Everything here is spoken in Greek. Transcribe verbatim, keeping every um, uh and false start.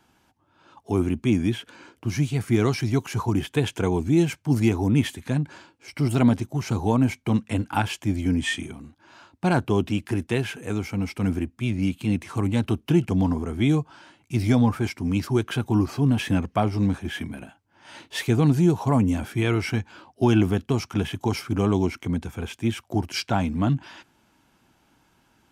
Ο Ευρυπίδης τους είχε αφιερώσει δύο ξεχωριστές τραγωδίες που διαγωνίστηκαν στους δραματικούς αγώνες των εν άστη Διονυσίων. Παρά το ότι οι κριτές έδωσαν στον Ευρυπίδη εκείνη τη χρονιά το τρίτο μόνο βραβείο, οι δυο μορφές του μύθου εξακολουθούν να συναρπάζουν μέχρι σήμερα. Σχεδόν δύο χρόνια αφιέρωσε ο Ελβετός κλασικός φιλόλογος και μεταφραστής Κουρτ Στάινμαν